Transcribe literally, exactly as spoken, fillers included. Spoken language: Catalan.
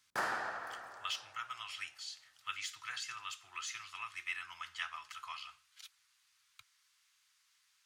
Les compraven els rics. L'aristocràcia de les poblacions de la Ribera no menjava altra cosa.